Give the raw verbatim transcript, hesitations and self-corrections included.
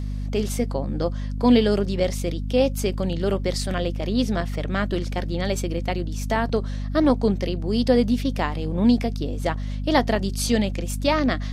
Il secondo, con le loro diverse ricchezze e con il loro personale carisma, ha affermato il cardinale segretario di Stato, hanno contribuito ad edificare un'unica Chiesa e la tradizione cristiana